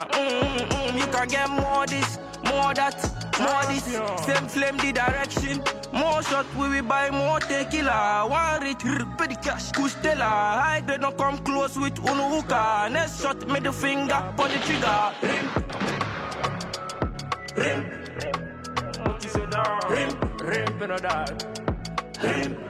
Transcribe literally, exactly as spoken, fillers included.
Mm-mm-mm, you can get more this, more that, more this. Same flame the direction. More shot we will buy more tequila. One rich, pay the cash, Kustela. I did not come close with Unuka. Next shot, middle finger, pull the trigger. Rim, rim, rim, rim, rim, rim, rim, rim,